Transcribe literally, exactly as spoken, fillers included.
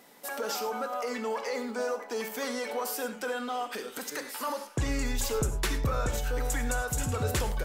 Special met honderdéén weer op tv, ik was in trainen. Hey bitch, kijk naar mijn t-shirt, die patch. Ik vind het, dat is Tomka.